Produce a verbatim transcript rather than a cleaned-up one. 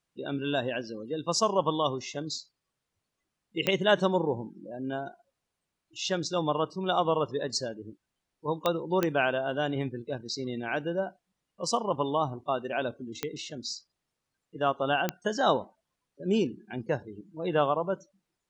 بأمر الله عز وجل، فصرف الله الشمس بحيث لا تمرهم، لأن الشمس لو مرتهم لأضرت بأجسادهم، وهم قد ضرب على آذانهم في الكهف سنين عددا، فصرف الله القادر على كل شيء الشمس إذا طلعت تزاور تميل عن كهفهم، وإذا غربت